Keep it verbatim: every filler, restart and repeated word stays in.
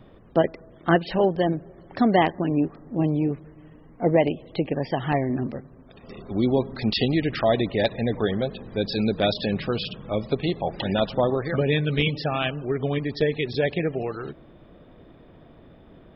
But I've told them, come back when you when you are ready to give us a higher number. We will continue to try to get an agreement that's in the best interest of the people, and that's why we're here. But in the meantime, we're going to take executive order.